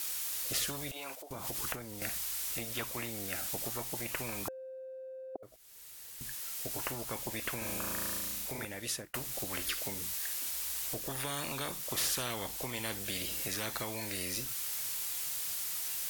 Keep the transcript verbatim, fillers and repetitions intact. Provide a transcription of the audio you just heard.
essuubi ly'enkuba okutonnya ejja kulinnya okuva ku bitundu okutuuka ku bitundu kumi na bisatu ku buli kikumi. Okuvanga ku ssaawa kumi na bbiri ez'akawungeezi